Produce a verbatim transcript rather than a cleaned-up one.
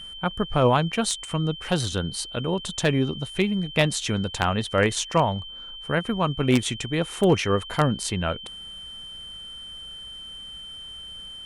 Apropos, I'm just from the President's, and ought to tell you that the feeling against you in the town is very strong, for everyone believes you to be a forger of currency notes.